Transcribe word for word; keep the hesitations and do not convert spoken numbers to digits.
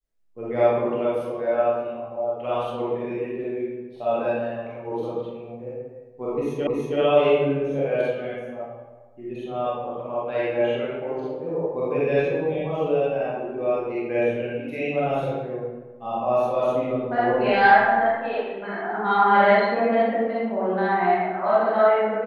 बल्कि आपको ट्रक्स वगैरह, ट्रांसपोर्ट के लिए जितने भी साधन है मतलब वो सब चाहिए होंगे। और इसके अलावा एक बिजनेस है रेस्टोरेंट्स का, कि जिसमें आप मतलब अपना एक रेस्टोरेंट खोल सकते हो, और फिर जैसे वो फेमस हो जाता है आप उसके बाद एक रेस्टोरेंट की चेन बना सकते हो। आप आसपास भी मतलब बस और भी। यार मतलब कि मैं, हाँ हाँ रेस्टोरेंट जैसे मुझे खोलना है, और बताओ एक दो